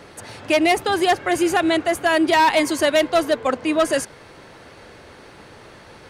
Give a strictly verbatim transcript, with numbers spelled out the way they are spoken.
que en estos días precisamente están ya en sus eventos deportivos